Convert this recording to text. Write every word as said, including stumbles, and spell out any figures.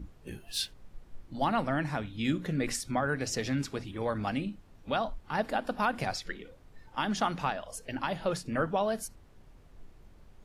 news. Want to learn how you can make smarter decisions with your money? Well, I've got the podcast for you. I'm Sean Pyles, and I host NerdWallet's